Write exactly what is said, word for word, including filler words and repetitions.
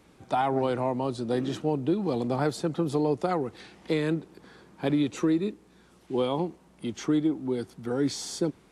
thyroid hormones, and they just won't do well, and they'll have symptoms of low thyroid. And how do you treat it? Well, you treat it with very simple